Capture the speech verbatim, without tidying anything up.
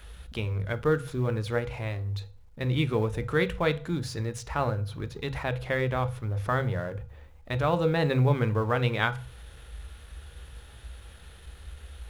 A bird flew on his right hand, an eagle with a great white goose in its talons which it had carried off from the farmyard, and all the men and women were running after